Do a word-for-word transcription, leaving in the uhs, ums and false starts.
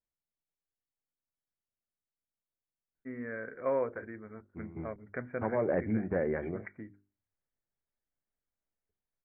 اه تقريبا من اه مم. من كام سنة، طبعا حاجة زي كده القديم ده يعني، يعني من زمان مثلا كتير.